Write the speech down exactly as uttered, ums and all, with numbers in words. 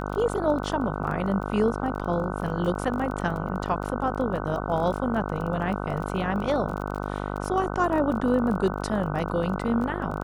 He's an old chum of mine and feels my pulse and looks at my tongue and talks about the weather all for nothing when I fancy I'm ill. So I thought I would do him a good turn by going to him now.